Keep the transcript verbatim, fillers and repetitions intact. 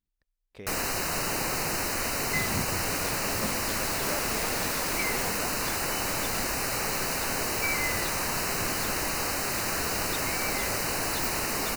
que